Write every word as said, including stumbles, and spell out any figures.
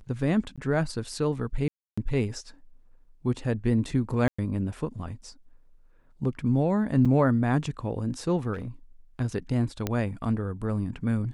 The vamped dress of silver paper and paste, which had been too glaring in the footlights, looked more and more magical and silvery as it danced away under a brilliant moon.